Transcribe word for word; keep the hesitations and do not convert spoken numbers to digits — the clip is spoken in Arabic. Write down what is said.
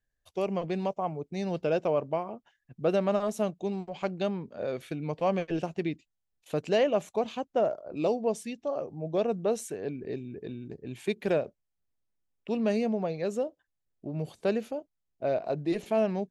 اختار ما بين مطعم واثنين وثلاثة واربعة، بدل ما انا مثلا اكون محجم آه، في المطاعم اللي تحت بيتي. فتلاقي الافكار حتى لو بسيطة، مجرد بس ال ال ال الفكرة طول ما هي مميزة ومختلفة، آه، قد ايه فعلا ممكن